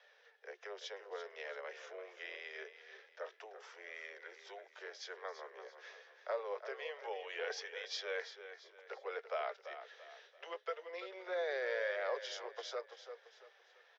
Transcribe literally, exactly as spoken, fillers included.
eh, che non c'è ancora il miele, ma i funghi, tartufi, le zucche, cioè, mamma mia. Allora, te mi invoia, si dice da quelle parti. Due per mille, oggi sono passato